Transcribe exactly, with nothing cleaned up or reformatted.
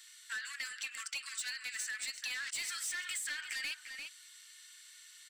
कालू ने उनकी मूर्ति को जल में विसर्जित किया। जिस उत्साह के साथ गणेश